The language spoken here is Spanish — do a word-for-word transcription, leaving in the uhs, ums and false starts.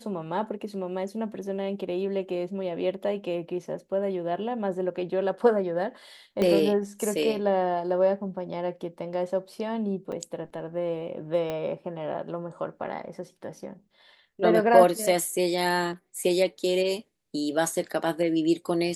su mamá, porque su mamá es una persona increíble que es muy abierta y que quizás pueda ayudarla más de lo que yo la puedo ayudar. Sí, Entonces creo que sí. la, la voy a acompañar a que tenga esa opción y pues tratar de, de generar lo mejor para esa situación. Lo Pero mejor, o sea, gracias. si ella, si ella quiere y va a ser capaz de vivir con